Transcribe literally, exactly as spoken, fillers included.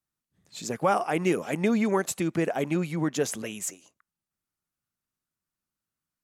She's like, well, I knew. I knew you weren't stupid. I knew you were just lazy.